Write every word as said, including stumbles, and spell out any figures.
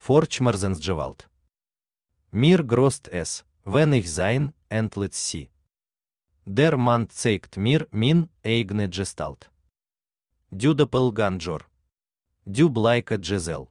Forchmarzensgewalt. Mir grost es, wenn ich sein, entlet sie. Der Mann zeigt mir min eigene Gestalt. Du doppelganger. Du bleiche Giselle.